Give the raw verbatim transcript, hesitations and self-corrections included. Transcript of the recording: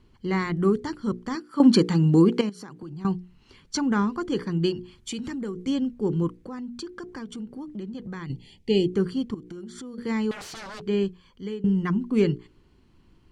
là đối tác hợp tác không trở thành mối đe dọa của nhau. Trong đó có thể khẳng định chuyến thăm đầu tiên của một quan chức cấp cao Trung Quốc đến Nhật Bản kể từ khi Thủ tướng Suga Yoshihide lên nắm quyền